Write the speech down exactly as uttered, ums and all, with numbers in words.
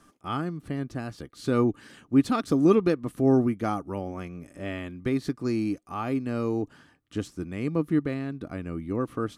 I'm fantastic. So we talked a little bit before we got rolling, and basically I know just the name of your band. I know your first